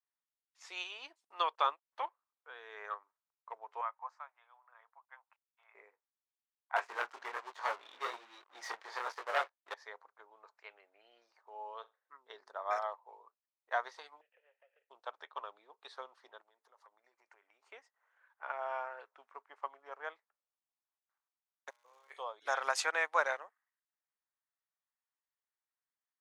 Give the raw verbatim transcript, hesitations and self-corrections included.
Sí, no tanto. eh, Como toda cosa, llega una época en que al final tú tienes mucha familia y, y se empiezan a separar, ya sea porque algunos tienen hijos, el Claro. trabajo. A veces es mucho más fácil juntarte con amigos que son finalmente la familia que tú eliges a tu propia familia real. Todavía La relación es buena, ¿no?